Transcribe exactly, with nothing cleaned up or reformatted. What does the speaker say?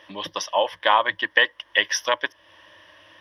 muss das Aufgabegepäck extra bezahlen.